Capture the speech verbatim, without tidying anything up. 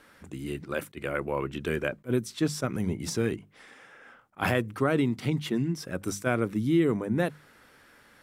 the year left to go, why would you do that? But it's just something that you see. I had great intentions at the start of the year, and when that